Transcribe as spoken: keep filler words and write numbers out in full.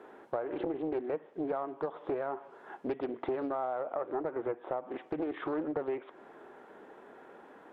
weil ich mich in den letzten Jahren doch sehr mit dem Thema auseinandergesetzt habe. Ich bin in Schulen unterwegs.